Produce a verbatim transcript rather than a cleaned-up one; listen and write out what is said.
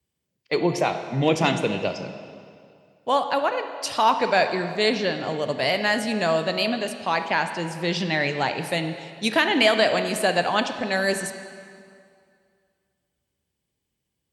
It works out more times than it doesn't. Well, I want to talk about your vision a little bit. And as you know, the name of this podcast is Visionary Life. And you kind of nailed it when you said that entrepreneurs